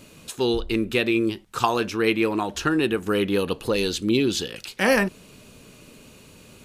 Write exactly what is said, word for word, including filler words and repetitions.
in getting college radio and alternative radio to play his music. And